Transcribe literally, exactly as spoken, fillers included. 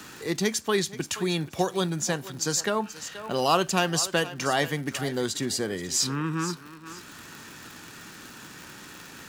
It takes place between Portland and San Francisco, and a lot of time is spent driving between those two cities. Mm-hmm.